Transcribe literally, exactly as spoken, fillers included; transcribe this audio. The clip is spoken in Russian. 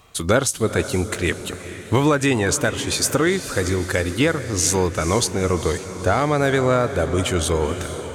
Государство таким крепким. Во владение старшей сестры входил карьер с золотоносной рудой. Там она вела добычу золота.